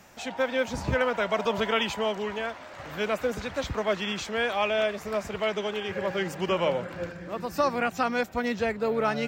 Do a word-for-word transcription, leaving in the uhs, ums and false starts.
Pewnie we wszystkich elementach bardzo dobrze graliśmy ogólnie. W następnym secie też prowadziliśmy, ale niestety nas rywale dogonili i chyba to ich zbudowało. No to co, wracamy w poniedziałek do Urani.